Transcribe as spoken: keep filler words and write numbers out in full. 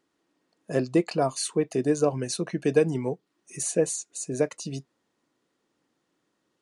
Elle déclare souhaiter désormais s'occuper d'animaux et cesse ses activités.